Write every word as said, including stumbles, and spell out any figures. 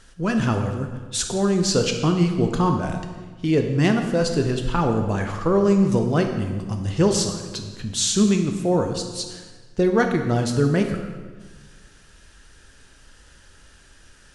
When, however, scorning such unequal combat, he had manifested his power by hurling the lightning on the hillsides and consuming the forests, they recognized their maker.